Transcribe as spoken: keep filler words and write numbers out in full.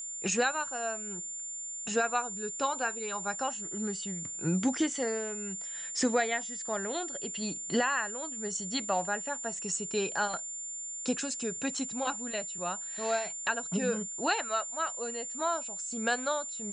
Je vais avoir, euh, je vais avoir le temps d'aller en vacances. Je, je me suis booké ce, ce voyage jusqu'en Londres. Et puis là, à Londres, je me suis dit, bah, on va le faire parce que c'était un, quelque chose que petite moi voulait, tu vois. Ouais. Alors que, Mhm. ouais, moi, moi, honnêtement, genre, si maintenant tu me